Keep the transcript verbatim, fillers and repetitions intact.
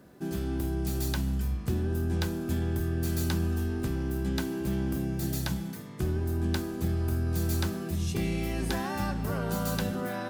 She's out running around.